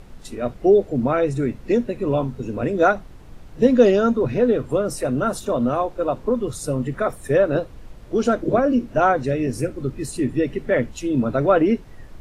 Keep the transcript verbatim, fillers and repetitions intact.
se a pouco mais de oitenta quilômetros de Maringá, vem ganhando relevância nacional pela produção de café, né, cuja qualidade, a exemplo do que se vê aqui pertinho em Mandaguari,